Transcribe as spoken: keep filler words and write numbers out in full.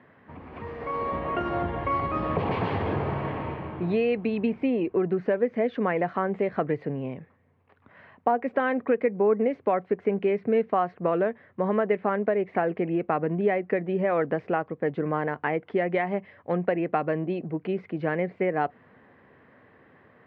ये BBC Urdu service है। शुमाइला खान से खबरें सुनिए। पाकिस्तान क्रिकेट बोर्ड ने स्पॉट फिक्सिंग केस में फास्ट बॉलर मोहम्मद इरफान पर एक साल के लिए पाबंदी आयद कर दी है और दस लाख रुपए जुर्माना आयद किया गया है। उन पर यह पाबंदी बुकीज की जानिब से